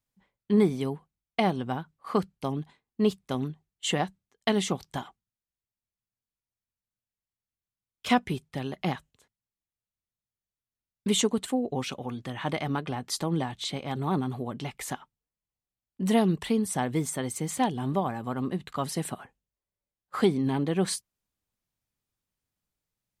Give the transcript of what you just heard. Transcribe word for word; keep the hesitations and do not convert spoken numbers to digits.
nio, elva, sjutton, nitton, tjugoett eller tjugoåtta. Kapitel ett. Vid tjugotvå års ålder hade Emma Gladstone lärt sig en och annan hård läxa. Drömprinsar visade sig sällan vara vad de utgav sig för. Skinande rust